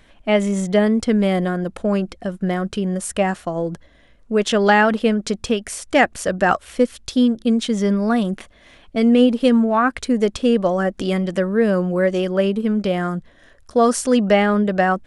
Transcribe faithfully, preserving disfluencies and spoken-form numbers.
as is done to men on the point of mounting the scaffold, which allowed him to take steps about fifteen inches in length, and made him walk to the table at the end of the room, where they laid him down, closely bound about